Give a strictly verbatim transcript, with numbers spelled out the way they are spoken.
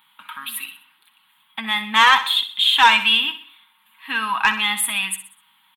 Percy. And then Matt Shivey, who I'm going to say is